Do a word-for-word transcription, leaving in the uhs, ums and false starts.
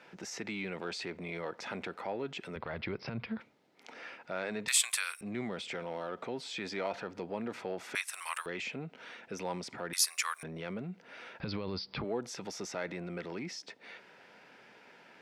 the City University of New York's Hunter College and the Graduate Center. Uh, in addition to numerous journal articles, she is the author of the wonderful Faith and Moderation, Islamist Parties in Jordan and Yemen, as well as Towards Civil Society in the Middle East.